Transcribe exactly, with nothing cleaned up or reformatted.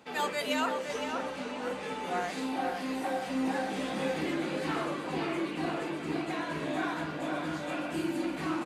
No video. No video. Right. Right.